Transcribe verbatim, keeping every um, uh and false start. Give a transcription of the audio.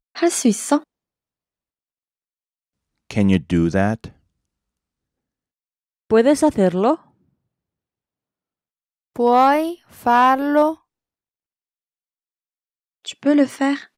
할 수 있어? Can you do that? ¿Puedes hacerlo? Puoi farlo? Tu peux le faire?